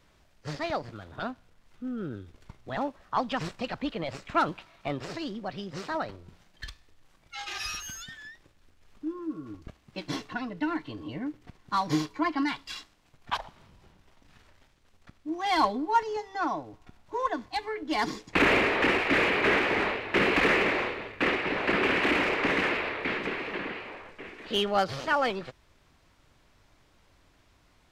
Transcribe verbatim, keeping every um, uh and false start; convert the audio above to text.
Salesman, huh? Hmm. Well, I'll just take a peek in his trunk and see what he's selling. Hmm. It's kind of dark in here. I'll strike a match. Well, what do you know? Who'd have ever guessed? He was selling...